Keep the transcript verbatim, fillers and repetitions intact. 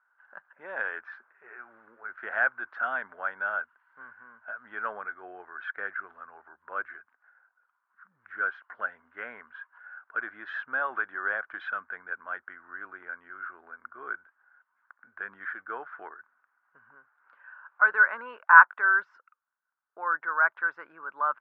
Yeah, it's it, if you have the time, why not? Mm-hmm. Um, you don't want to go over schedule and over budget just playing games. But if you smell that you're after something that might be really unusual and good, then you should go for it. Mm-hmm. Are there any actors or directors that you would love